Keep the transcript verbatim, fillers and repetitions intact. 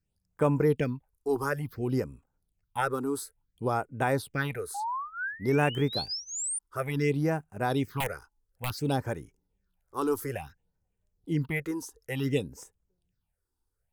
कम्ब्रेटम ओभालिफोलियम, आबनुस वा डायोस्पाइरोस निलाग्रिका, हमिनेरिया रारिफ्लोरा वा सुनाखरी, अलोफिला, इम्पेटिन्स एलिगेन्स।